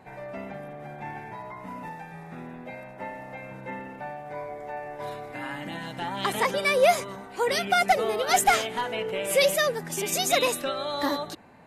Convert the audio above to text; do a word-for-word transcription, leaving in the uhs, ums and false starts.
朝比奈優、ホルンパートになりました。吹奏楽初心者です。楽器